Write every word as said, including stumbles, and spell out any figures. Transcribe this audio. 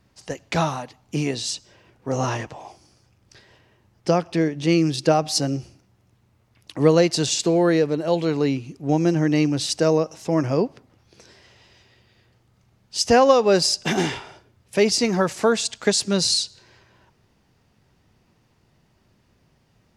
that God is reliable. Doctor James Dobson relates a story of an elderly woman. Her name was Stella Thornhope. Stella was facing her first Christmas